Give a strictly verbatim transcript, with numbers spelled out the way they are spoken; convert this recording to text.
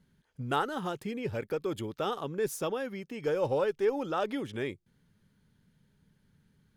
નાના હાથીની હરકતો જોતાં અમને સમય વીતી ગયો હોય તેવું લાગ્યું જ નહીં.